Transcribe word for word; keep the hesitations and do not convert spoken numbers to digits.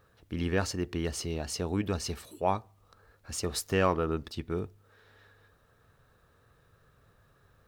Mais l'hiver, c'est des pays assez, assez rudes, assez froids, assez austères même un petit peu.